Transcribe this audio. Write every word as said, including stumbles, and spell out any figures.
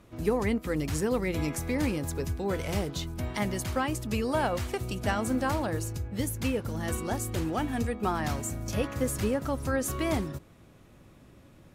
You're in for an exhilarating experience with Ford Edge and is priced below fifty thousand dollars. This vehicle has less than one hundred miles. Take this vehicle for a spin.